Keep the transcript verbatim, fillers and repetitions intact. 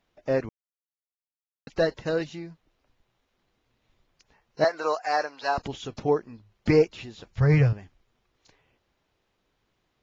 Edward. What that tells you? That little Adam's apple supporting bitch is afraid of him.